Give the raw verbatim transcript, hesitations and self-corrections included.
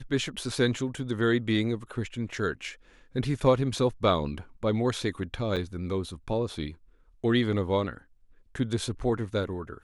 bishops essential to the very being of a Christian church, and he thought himself bound, by more sacred ties than those of policy, or even of honor, to the support of that order.